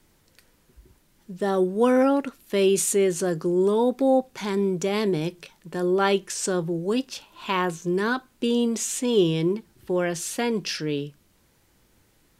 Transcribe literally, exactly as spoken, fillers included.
The world faces a global pandemic, the likes of which has not been seen for a century.